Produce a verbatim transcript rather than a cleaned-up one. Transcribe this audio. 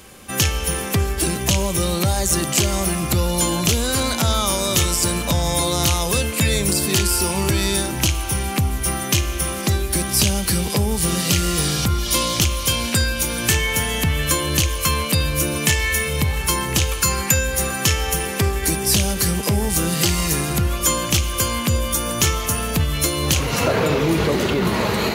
And all the lies that drown in golden hours, and all our dreams feel so real. Good time, come over here. Good time, come over here. Sta molto